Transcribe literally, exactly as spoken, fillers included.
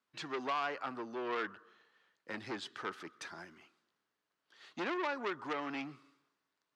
to rely on the Lord and his perfect timing. You know why we're groaning?